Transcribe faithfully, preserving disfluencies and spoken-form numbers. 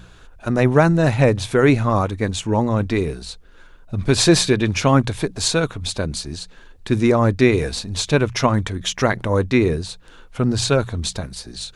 and they ran their heads very hard against wrong ideas and persisted in trying to fit the circumstances to the ideas instead of trying to extract ideas from the circumstances.